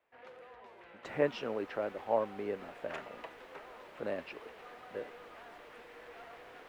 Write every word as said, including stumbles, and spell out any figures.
intentionally tried to harm me and my family financially. That